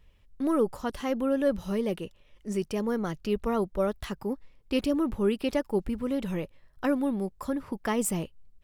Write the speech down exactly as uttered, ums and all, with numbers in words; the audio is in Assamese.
মোৰ ওখ ঠাইবোৰলৈ ভয় লাগে। যেতিয়া মই মাটিৰ পৰা ওপৰত থাকোঁ তেতিয়া মোৰ ভৰিকেইটা কঁপিবলৈ ধৰে আৰু মোৰ মুখখন শুকাই যায়।